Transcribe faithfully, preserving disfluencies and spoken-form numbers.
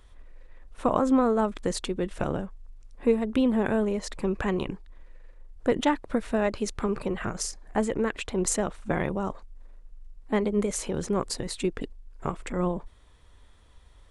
For Ozma loved the stupid fellow, who had been her earliest companion, but Jack preferred his pumpkin house, as it matched himself very well, and in this he was not so stupid, after all.